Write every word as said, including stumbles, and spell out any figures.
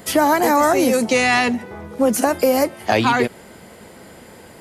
John, how are you? Good to see you again. What's up, Ed? How you doing?